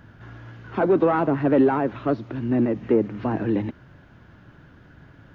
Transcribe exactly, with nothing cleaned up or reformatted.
I would rather have a live husband than a dead violinist.